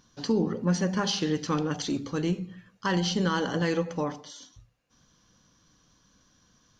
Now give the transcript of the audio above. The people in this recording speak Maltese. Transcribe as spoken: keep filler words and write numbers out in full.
L-avjatur ma setax jirritorna Tripoli għaliex ingħalaq l-ajruport.